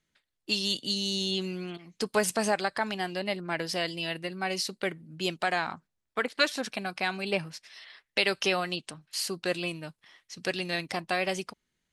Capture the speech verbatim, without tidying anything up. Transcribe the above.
y, y mm, tú puedes pasarla caminando en el mar, o sea, el nivel del mar es súper bien para, por pues porque no queda muy lejos, pero qué bonito, súper lindo, súper lindo, me encanta ver así